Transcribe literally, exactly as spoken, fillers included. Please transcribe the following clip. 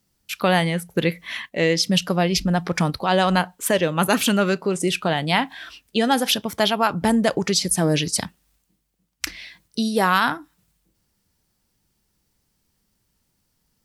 szkolenie, z których y, śmieszkowaliśmy na początku, ale ona serio ma zawsze nowy kurs i szkolenie i ona zawsze powtarzała, będę uczyć się całe życie. I ja